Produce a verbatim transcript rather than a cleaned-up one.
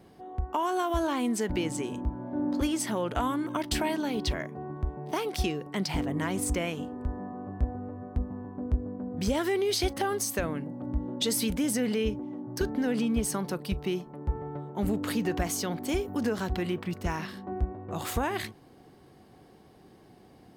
All our lines are busy. Please hold on or try later. Thank you and have a nice day. Bienvenue chez Townstone. Je suis désolée, toutes nos lignes sont occupées. On vous prie de patienter ou de rappeler plus tard. Au revoir.